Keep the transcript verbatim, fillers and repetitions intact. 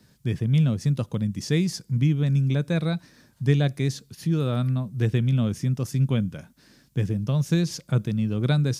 Desde mil novecientos cuarenta y seis vive en Inglaterra, de la que es ciudadano desde mil novecientos cincuenta. Desde entonces ha tenido grandes